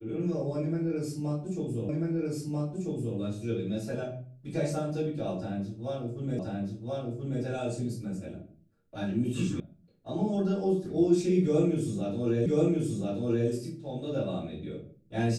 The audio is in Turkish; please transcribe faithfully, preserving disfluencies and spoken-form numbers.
ve o animeler ısınmakta çok zor. Animeler ısınmakta çok zorlaştırıyor beni. Mesela birkaç tane tabii ki alternatif var. Full metal alternatif var. Full metal alchemist mesela. Bence müthiş bir. Ama orada o, o şeyi görmüyorsun zaten. O re- görmüyorsun zaten. O realistik tonda devam ediyor. Yani